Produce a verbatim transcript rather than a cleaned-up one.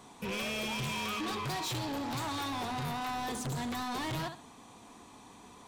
नका सुहास बनारा